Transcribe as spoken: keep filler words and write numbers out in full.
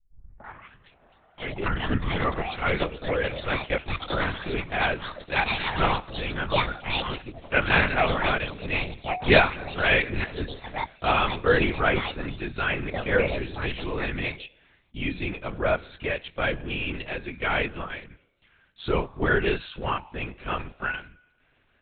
I didn't have to advertise for it, so I kept referring to it as that something. And that's how I got its name. Yeah, right. Um, Bernie writes and designs the character's visual image using a rough sketch by Ween as a guideline. So where does Swamp Thing come from?